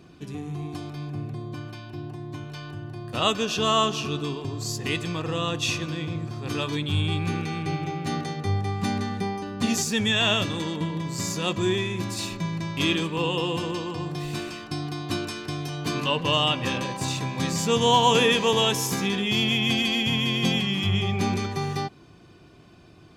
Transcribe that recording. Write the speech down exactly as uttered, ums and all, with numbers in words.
Как жажду средь мрачных равнин измену забыть и любовь, но память мы злой властелин.